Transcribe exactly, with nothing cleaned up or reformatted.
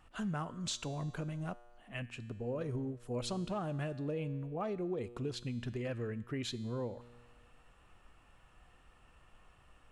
"A mountain storm coming up," answered the boy, who for some time had lain wide awake listening to the ever-increasing roar.